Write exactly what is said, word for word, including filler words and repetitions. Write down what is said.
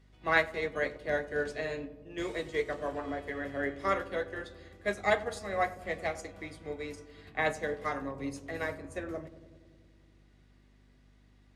my favorite characters, and Newt and Jacob are one of my favorite Harry Potter characters, because I personally like the Fantastic Beasts movies as Harry Potter movies, and I consider them